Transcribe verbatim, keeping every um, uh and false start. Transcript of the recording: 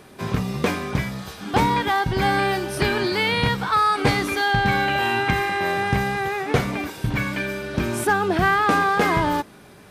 But I've learned to live on this earth somehow.